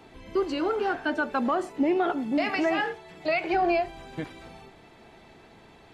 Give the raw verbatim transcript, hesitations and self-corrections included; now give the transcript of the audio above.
तू जेवून घे आत्ताच आता बस. नाही मला प्लेट घेऊन ये.